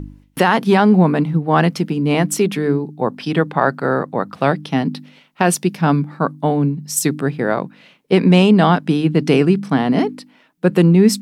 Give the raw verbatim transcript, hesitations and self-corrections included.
That young woman who wanted to be Nancy Drew or Peter Parker or Clark Kent has become her own superhero. It may not be the Daily Planet, but the news